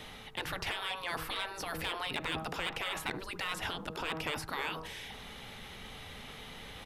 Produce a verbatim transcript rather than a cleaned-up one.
and for telling your friends or family about the podcast. That really does help the podcast grow.